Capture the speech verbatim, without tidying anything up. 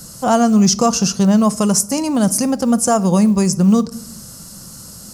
אל לנו לשכוח ששכנינו הפלסטינים מנצלים את המצב ורואים בו הזדמנות